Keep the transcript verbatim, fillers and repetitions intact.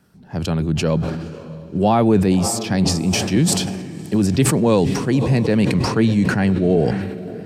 have done a good job. Why were these changes introduced? It was a different world, pre-pandemic and pre-Ukraine war.